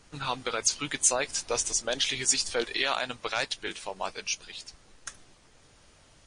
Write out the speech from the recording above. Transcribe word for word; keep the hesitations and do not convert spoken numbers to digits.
haben bereits früh gezeigt, dass das menschliche Sichtfeld eher einem Breitbildformat entspricht.